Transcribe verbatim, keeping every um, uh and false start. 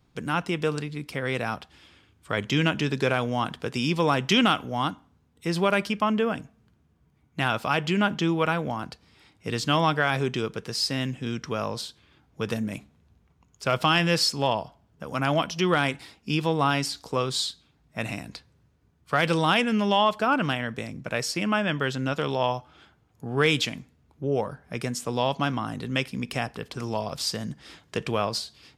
but not the ability to carry it out. For I do not do the good I want, but the evil I do not want is what I keep on doing. Now, if I do not do what I want, it is no longer I who do it, but the sin who dwells within me. So I find this law, that when I want to do right, evil lies close at hand. For I delight in the law of God in my inner being, but I see in my members another law raging war against the law of my mind and making me captive to the law of sin that dwells